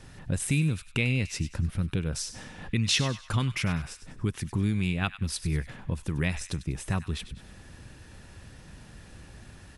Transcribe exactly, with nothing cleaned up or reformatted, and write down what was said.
A scene of gaiety confronted us, in sharp contrast with the gloomy atmosphere of the rest of the establishment.